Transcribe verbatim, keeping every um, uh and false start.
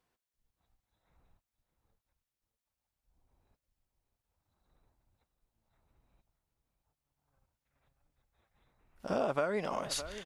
Ah, very nice.